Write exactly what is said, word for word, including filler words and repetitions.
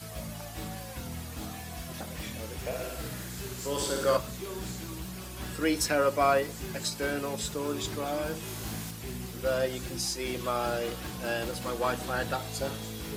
We've also got three terabyte external storage drive. There you can see my, uh, that's my Wi-Fi adapter,